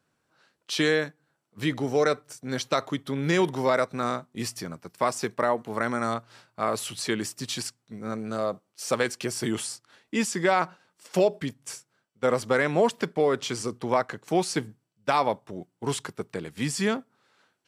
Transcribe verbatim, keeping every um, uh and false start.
че ви говорят неща, които не отговарят на истината. Това се е правило по време на а, социалистически, на, на Съветския съюз. И сега в опит да разберем още повече за това какво се дава по руската телевизия,